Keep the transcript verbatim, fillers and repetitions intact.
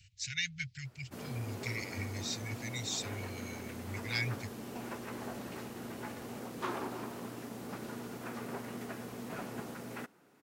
Sarebbe più opportuno che eh, si definissero migranti.